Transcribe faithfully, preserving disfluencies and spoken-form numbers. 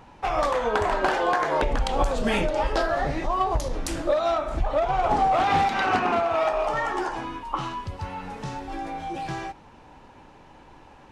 Oh! Watch me. Oh! Oh! Oh!